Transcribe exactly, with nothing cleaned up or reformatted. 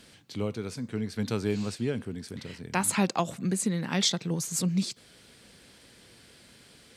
die Leute das in Königswinter sehen, was wir in Königswinter sehen. Das halt auch ein bisschen in der Altstadt los ist und nicht